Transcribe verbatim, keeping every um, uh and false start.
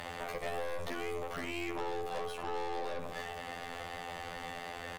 Doing pre-roll, post-roll, and